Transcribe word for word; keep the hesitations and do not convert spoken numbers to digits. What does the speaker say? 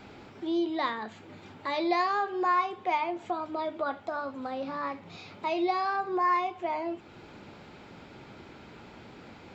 We love. I love my parents from my bottom of my heart. I love my parents.